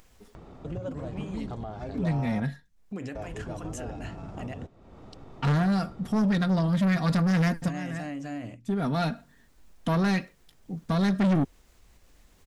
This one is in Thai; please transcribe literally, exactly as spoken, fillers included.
เรื่องอะไรที่ทำมายังไงนะเหมือนจะไปทำคอนเสิร์ตนะอันเนี้ยอ่าพวกเป็นนักร้องใช่ไหมอ๋อจำได้แล้วจำได้แล้วใช่ใช่ที่แบบว่าตอนแรกตอนแรกไปอยู่